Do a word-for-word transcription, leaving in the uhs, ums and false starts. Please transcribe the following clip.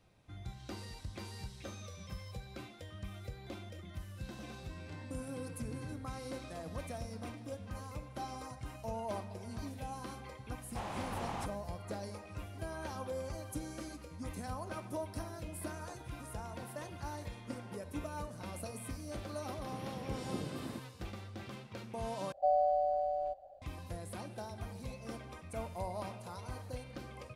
มือถือไม่แต่หัวใจมันเปื้อนน้ำตาออกลีลาลับสิ่งที่แฟนชอบใจหน้าเวทีอยู่แถวลำโพงข้างซ้ายผู้สาวแฟนไอยืนเบียดผู้บ่าวหาวใส่เสียงร้องบอยแต่สายตามันเห็นเจ้าออกท่าเต้น